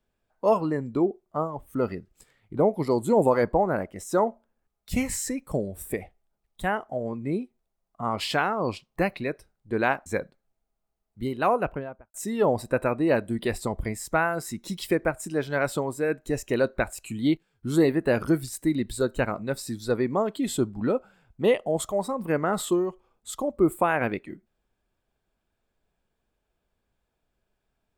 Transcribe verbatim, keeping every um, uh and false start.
Orlando, en Floride. Et donc, aujourd'hui, on va répondre à la question « Qu'est-ce qu'on fait quand on est en charge d'athlète de la Z ?» Bien, lors de la première partie, on s'est attardé à deux questions principales. C'est qui qui fait partie de la génération Z? Qu'est-ce qu'elle a de particulier? Je vous invite à revisiter l'épisode quarante-neuf si vous avez manqué ce bout-là, mais on se concentre vraiment sur ce qu'on peut faire avec eux.